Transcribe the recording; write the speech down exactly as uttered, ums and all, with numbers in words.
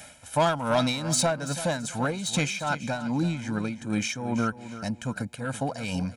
The farmer on the inside of the fence raised his shotgun leisurely to his shoulder and took a careful aim.